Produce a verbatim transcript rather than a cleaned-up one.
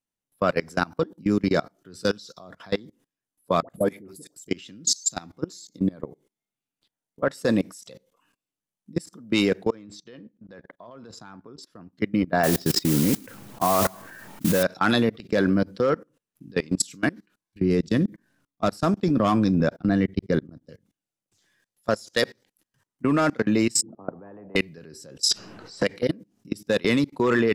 For example, urea results are high for five to six patients samples in a row. What's the next step? This could be a coincidence that all the samples from kidney dialysis unit or the analytical method, the instrument, reagent, or something wrong in the analytical method. First step, do not release or validate the results. Second, is there any correlated